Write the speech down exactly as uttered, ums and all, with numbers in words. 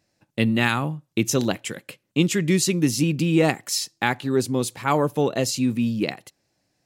And now it's electric. Introducing the Z D X, Acura's most powerful S U V yet.